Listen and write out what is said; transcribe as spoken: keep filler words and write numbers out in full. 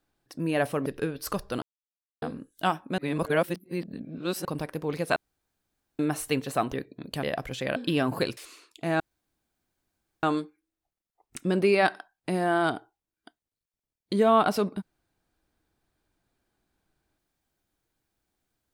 mera form typ utskotten. Ja, men vi måste göra kontakter på olika sätt. Mest intressant kan vi approchera enskilt. Um, men det uh, ja, alltså